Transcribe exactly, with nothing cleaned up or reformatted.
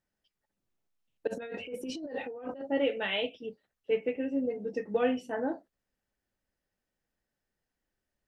بس ما بتحسيش إن الحوار ده فارق معاكِ في فكرة إنِّك بتكبري سَنة؟